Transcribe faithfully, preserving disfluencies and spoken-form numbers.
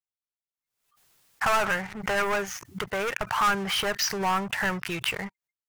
However, there was debate upon the ship's long-term future.